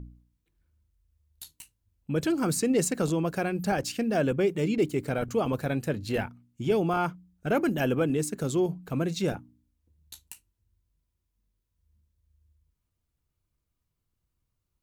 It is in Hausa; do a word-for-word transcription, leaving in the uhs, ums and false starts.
Mutum hamsin ne suka zo makaranta a cikin ɗalibai ɗari da ke karatu a makarantar jiya. Yau ma rabin ɗaliban ne suka zo kamar jiya.